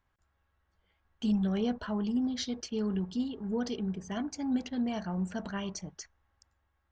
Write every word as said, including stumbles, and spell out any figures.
Die neue paulinische Theologie wurde im gesamten Mittelmeerraum verbreitet.